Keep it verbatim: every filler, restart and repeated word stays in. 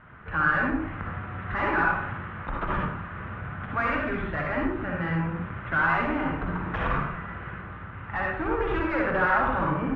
Time. Hang up. Wait a few seconds and then try again. As soon as you hear the dial tone,